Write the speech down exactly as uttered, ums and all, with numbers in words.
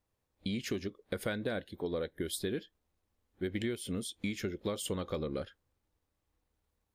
İyi çocuk efendi erkek olarak gösterir ve biliyorsunuz iyi çocuklar sona kalırlar.